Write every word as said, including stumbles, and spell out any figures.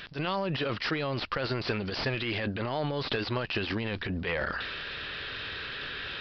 The knowledge of Trion's presence in the vicinity had been almost as much as Rena could bear.